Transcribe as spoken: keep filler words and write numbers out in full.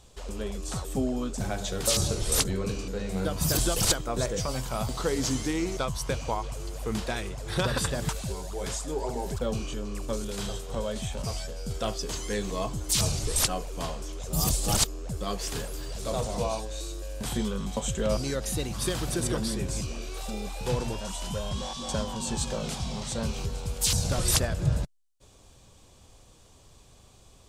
Leads forward, Hatcher, dubstep, whatever you want it to be, man. Dubstep, dubstep, dubstep. Electronica, Crazy D, dubstepper from Day. Dubstep. Oh boy, Slaughter, Belgium, Poland, Croatia. Dubstep. Dubstep, Benga. Dubstep. Dub files. Dubstep. Dub files. Finland, Austria. New York City. San Francisco City. Baltimore. Amsterdam. San Francisco. Los Angeles. Dubstep.